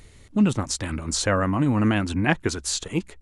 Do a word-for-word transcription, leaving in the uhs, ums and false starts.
One does not stand on ceremony when a man's neck is at stake.